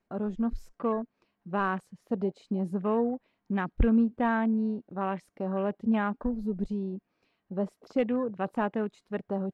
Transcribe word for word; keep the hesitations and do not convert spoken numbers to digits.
Rožnovsko vás srdečně zvou na promítání Valašského letňáku v Zubří ve středu dvacátého čtvrtého